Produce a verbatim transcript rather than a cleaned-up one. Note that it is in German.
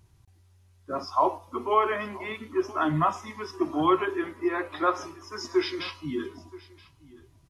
Das Hauptgebäude hingegen ist ein massives Gebäude im eher klassizistischen Stil.